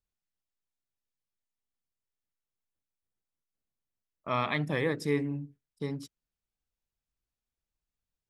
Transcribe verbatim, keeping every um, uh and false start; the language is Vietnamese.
Ờ, anh thấy ở trên trên